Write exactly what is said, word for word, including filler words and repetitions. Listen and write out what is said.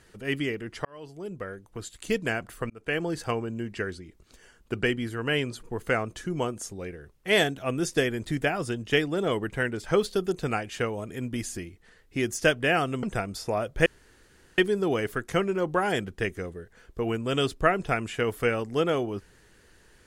of aviator Charles Lindbergh was kidnapped from the family's home in New Jersey. The baby's remains were found two months later. And on this date in two thousand, Jay Leno returned as host of The Tonight Show on N B C. He had stepped down to the primetime slot, paving the way for Conan O'Brien to take over. But when Leno's primetime show failed, Leno was